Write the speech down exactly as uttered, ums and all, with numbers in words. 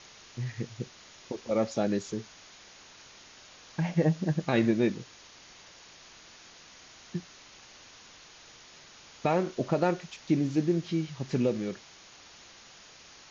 Fotoğraf sahnesi. Aynen öyle. Ben o kadar küçükken izledim ki hatırlamıyorum.